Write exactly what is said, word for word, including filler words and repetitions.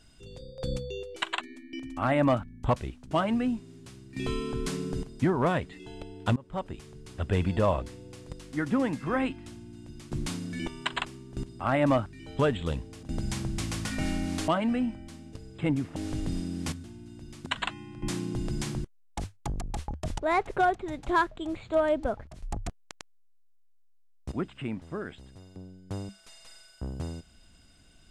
I am a puppy. Find me? You're right. I'm a puppy, a baby dog. You're doing great. I am a fledgling. Find me? Can you? Let's go to the talking storybook. Which came first?